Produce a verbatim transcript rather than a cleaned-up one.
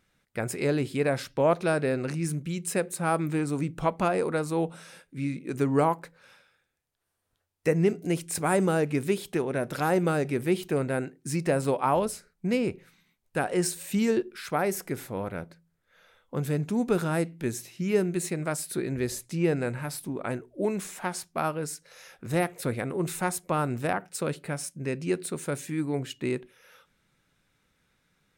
Ganz ehrlich, jeder Sportler, der einen riesen Bizeps haben will, so wie Popeye oder so, wie The Rock, der nimmt nicht zweimal Gewichte oder dreimal Gewichte und dann sieht er so aus. Nee, da ist viel Schweiß gefordert. Und wenn du bereit bist, hier ein bisschen was zu investieren, dann hast du ein unfassbares Werkzeug, einen unfassbaren Werkzeugkasten, der dir zur Verfügung steht.